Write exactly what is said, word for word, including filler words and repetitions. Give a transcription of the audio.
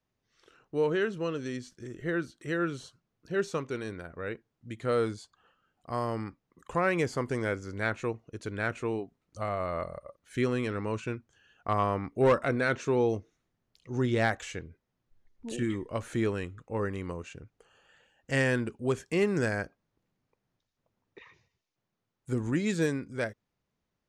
Well, here's one of these. Here's here's here's something in that, right? Because um, crying is something that is natural. It's a natural uh, feeling and emotion, um, or a natural reaction to a feeling or an emotion. And within that, the reason that